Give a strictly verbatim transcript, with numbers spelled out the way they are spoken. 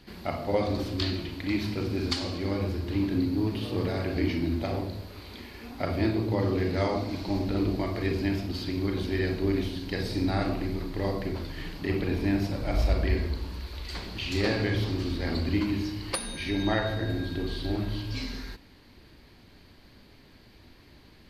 após o nascimento de Cristo, às dezenove horas e trinta minutos, horário regimental, havendo quórum legal e contando com a presença dos senhores vereadores que assinaram o livro próprio de presença, a saber, Jefferson José Rodrigues, Gilmar Fernandes dos Santos,